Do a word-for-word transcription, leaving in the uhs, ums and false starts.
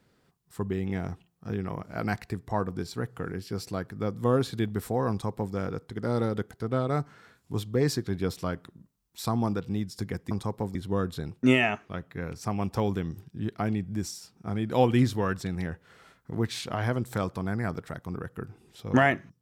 for being a, a you know an active part of this record. It's just like that verse he did before on top of the the da was basically just like someone that needs to get on top of these words in. Yeah, like uh, someone told him, I need this, I need all these words in here, which I haven't felt on any other track on the record. So right.